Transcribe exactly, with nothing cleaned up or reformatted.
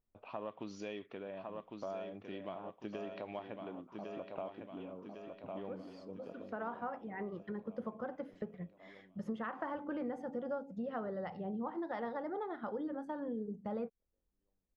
اتحركوا ازاي وكده يعني، فانت بقى هتدعي كام واحد للحفلة بتاعتك دي او الحفلة بتاعتك؟ بص بص بصراحة يعني أنا كنت فكرت في فكرة، بس مش عارفة هل كل الناس هترضى تجيها ولا لأ. يعني هو احنا غ- غالبا أنا هقول مثلا ثلاثة